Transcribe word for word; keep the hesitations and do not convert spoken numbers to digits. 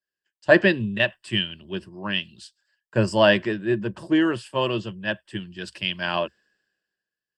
Type in Neptune with rings because like the, the clearest photos of Neptune just came out.